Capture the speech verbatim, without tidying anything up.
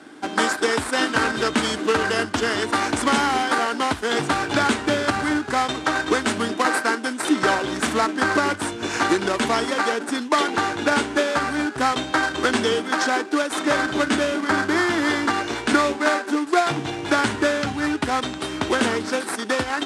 Miss they send and the people them chase. Smile on my face, that day will come when Springport stand and see all these flappy pots in the fire getting burnt. That day will come when they will try to escape, when they will be nowhere to run. That day will come when I shall see the and